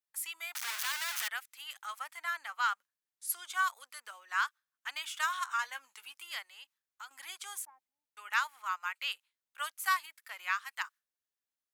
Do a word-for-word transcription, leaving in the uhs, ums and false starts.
મેં પોતાના તરફથી અવધના નવાબ સુજા ઉદ દૌલા અને શાહ આલમ દ્વિતીયને અંગ્રેજો સાથે જોડાવવા માટે પ્રોત્સાહિત કર્યા હતા.